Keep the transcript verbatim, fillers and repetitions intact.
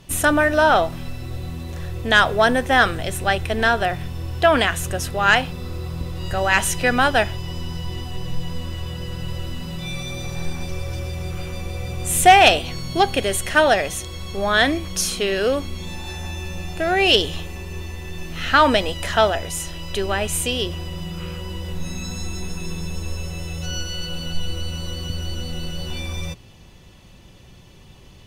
Some are low. Not one of them is like another. Don't ask us why. Go ask your mother. Say, look at his colors. One, two, three. How many colors do I see?